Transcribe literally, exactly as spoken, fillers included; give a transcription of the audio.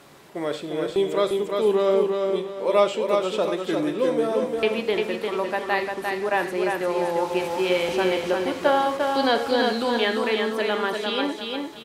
cum și infrastructură, orașul tot așa de când e lumea. Evident, pentru locatari, cu siguranță este o chestie neplăcută, până când lumea nu renunță la mașini.